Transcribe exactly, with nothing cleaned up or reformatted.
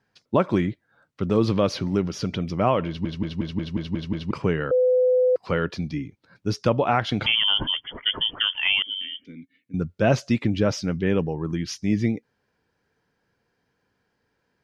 Luckily, for those of us who live with symptoms of allergies, whiz, whiz, whiz, whiz, whiz, whiz, whiz, Claire, Claritin D. This double action in the best decongestant available relieves sneezing